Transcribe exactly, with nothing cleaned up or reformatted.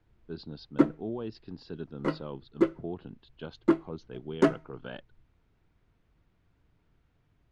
businessmen always consider themselves important just because they wear a cravat.